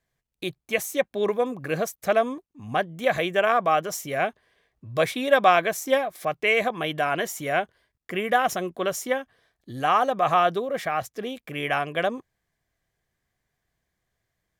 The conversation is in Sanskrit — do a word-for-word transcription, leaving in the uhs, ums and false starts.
इत्यस्य पूर्वं गृहस्थलं मध्यहैदराबादस्य बशीरबागस्य फतेहमैदानस्य क्रीडासङ्कुलस्य लालबहादुरशास्त्रीक्रीडाङ्गणम्